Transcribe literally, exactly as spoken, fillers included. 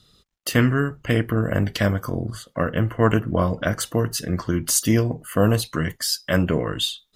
Timber, paper and chemicals are imported while exports include steel, furnace bricks and doors.